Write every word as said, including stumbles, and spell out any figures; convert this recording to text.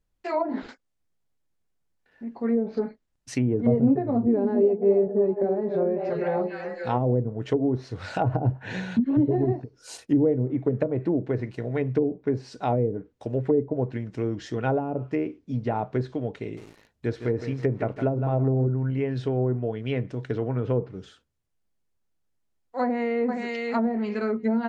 Qué bueno, es curioso. Sí, es Y bastante nunca he conocido a curioso. nadie que se dedicara a eso, de hecho, creo. Ah, bueno, mucho gusto. Mucho gusto. Y bueno, y cuéntame tú, pues en qué momento, pues a ver, ¿cómo fue como tu introducción al arte y ya pues como que después intentar plasmarlo en un lienzo en movimiento, que somos nosotros? Pues, a ver, mi introducción